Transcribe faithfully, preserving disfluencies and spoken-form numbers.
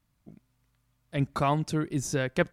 encounter is uh, ik heb